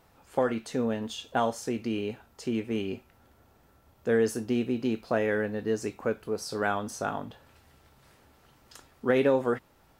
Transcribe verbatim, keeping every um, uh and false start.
forty-two inch L C D T V. There is a D V D player and it is equipped with surround sound. Right over